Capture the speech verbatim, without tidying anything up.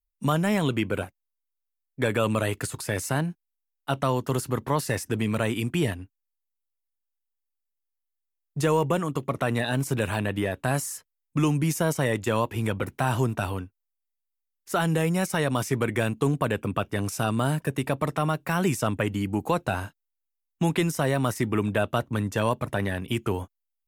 Mana yang lebih berat? Gagal meraih kesuksesan atau terus berproses demi meraih impian? Jawaban untuk pertanyaan sederhana di atas belum bisa saya jawab hingga bertahun-tahun. Seandainya saya masih bergantung pada tempat yang sama ketika pertama kali sampai di ibu kota, mungkin saya masih belum dapat menjawab pertanyaan itu.